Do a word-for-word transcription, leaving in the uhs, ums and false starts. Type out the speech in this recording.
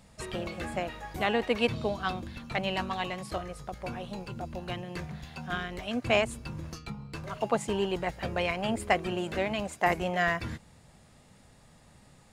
skin insect. Lalo tigit kung ang kanilang mga lansones pa po ay hindi pa po ganun uh, na-infest. Ako po si Lilibeth Agbayani, study leader ng study na